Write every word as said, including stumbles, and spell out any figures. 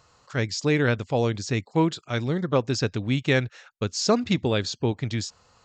Craig Slater had the following to say, quote, "I learned about this at the weekend, but some people I've spoken to